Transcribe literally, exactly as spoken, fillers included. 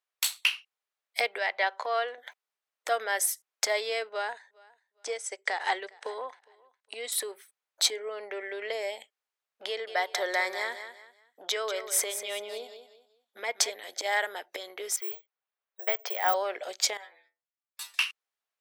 Edward Akol, Thomas Tayebwa, Jessica Alupo, Yusuf Chirundu Lule, Gilbert Olanya, Joel Senyonyi, Martin Ojara Mapinduzi, Betty Aol Ochan.